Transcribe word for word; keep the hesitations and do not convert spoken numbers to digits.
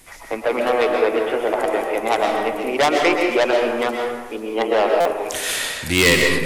en términos de los derechos de las atenciones a las niñas migrantes y a los niños y niñas de adultos. Bien,